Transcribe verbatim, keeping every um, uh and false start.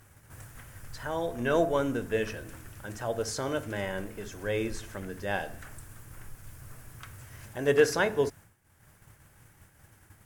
Tell no one the vision until the Son of Man is raised from the dead. And the disciples